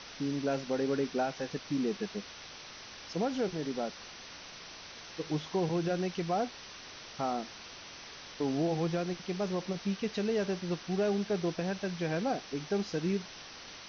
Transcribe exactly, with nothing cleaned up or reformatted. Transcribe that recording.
तीन ग्लास बड़े बड़े ग्लास ऐसे पी लेते थे, समझ रहे हो मेरी बात। तो उसको हो जाने के बाद, हाँ, तो वो हो जाने के बाद वो अपना पी के चले जाते थे, तो पूरा उनका दोपहर तक जो है ना एकदम शरीर